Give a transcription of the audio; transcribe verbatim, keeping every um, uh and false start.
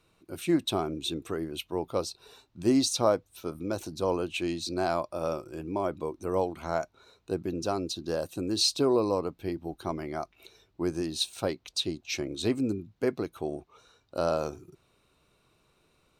a few times in previous broadcasts, these type of methodologies now, uh, in my book, they're old hat. They've been done to death, and there's still a lot of people coming up with these fake teachings. Even the biblical uh,